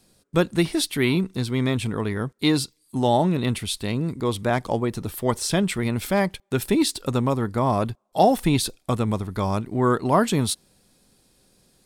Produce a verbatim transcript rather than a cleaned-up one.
But the history, as we mentioned earlier, is long and interesting, goes back all the way to the fourth century. In fact, the Feast of the Mother God, all feasts of the Mother God, were largely